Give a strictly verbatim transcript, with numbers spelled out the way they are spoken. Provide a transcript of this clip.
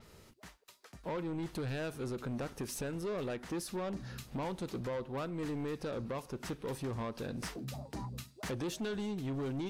All you need to have is a conductive sensor like this one, mounted about one millimeter above the tip of your hot end. Additionally, you will need